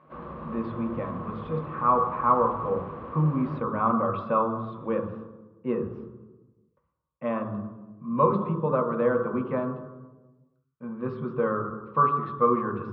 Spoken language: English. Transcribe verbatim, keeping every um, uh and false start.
this weekend was just how powerful who we surround ourselves with is. And most people that were there at the weekend, this was their first exposure to